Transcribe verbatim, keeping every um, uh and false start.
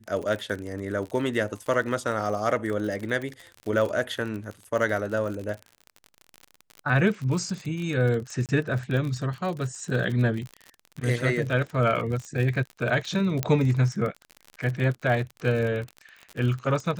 أو أكشن، يعني لو كوميدي هتتفرج مثلا على عربي ولا أجنبي، ولو أكشن هتتفرج على ده ولا ده؟ عارف، بص في آه، سلسلة أفلام بصراحة بس آه، أجنبي. إيه مش عارف هي؟ أنت عارفها ولا لأ، بس هي كانت أكشن وكوميدي في نفس الوقت. كانت هي بتاعت آه، القراصنة